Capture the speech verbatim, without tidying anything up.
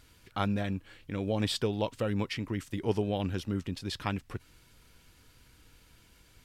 And then, you know, one is still locked very much in grief. The other one has moved into this kind of